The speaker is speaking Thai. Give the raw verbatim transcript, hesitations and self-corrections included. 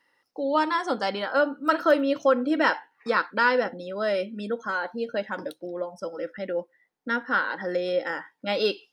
กูว่าน่าสนใจดีนะเออมันเคยมีคนที่แบบอยากได้แบบนี้เว้ยมีลูกค้าที่เคยทำเดี๋ยวกูลองส่งเล็บให้ดูหน้าผาทะเลอ่ะไงอีก